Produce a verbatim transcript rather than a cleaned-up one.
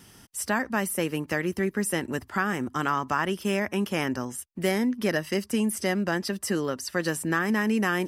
Start by saving thirty-three percent with Prime on all body care and candles. Then get a fifteen stem bunch of tulips for just nine ninety-nine